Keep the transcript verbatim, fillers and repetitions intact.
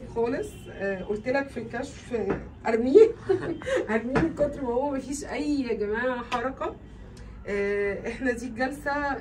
خالص. قلت لك في الكشف ارميه ارميه من كتر ما هو مفيش اي يا جماعه حركه. احنا دي الجلسه